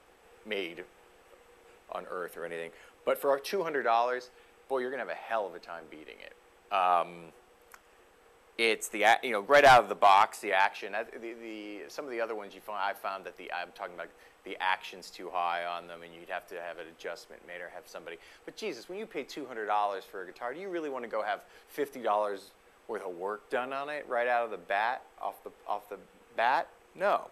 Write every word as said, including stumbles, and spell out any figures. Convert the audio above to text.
made on Earth or anything. But for two hundred dollars, boy, you're gonna have a hell of a time beating it. Um, it's the, you know, right out of the box, the action. The, the, some of the other ones you find, I found that the, I'm talking about the action's too high on them and you'd have to have an adjustment made or have somebody. But Jesus, when you pay two hundred dollars for a guitar, do you really want to go have fifty dollars worth of work done on it right out of the bat, off the, off the bat? No.